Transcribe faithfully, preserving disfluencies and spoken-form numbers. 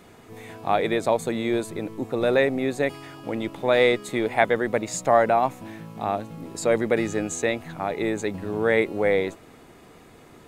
Uh, it is also used in ukulele music when you play to have everybody start off uh, so everybody's in sync. Uh, it is a great way.